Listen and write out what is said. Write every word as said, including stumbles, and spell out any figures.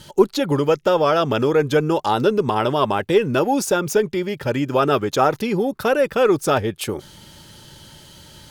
ઉચ્ચ ગુણવત્તાવાળા મનોરંજનનો આનંદ માણવા માટે નવું સેમસંગ ટીવી ખરીદવાના વિચારથી હું ખરેખર ઉત્સાહિત છું.